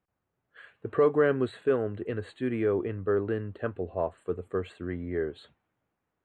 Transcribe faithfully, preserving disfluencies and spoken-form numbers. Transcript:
The program was filmed in a studio in Berlin-Tempelhof for the first three years.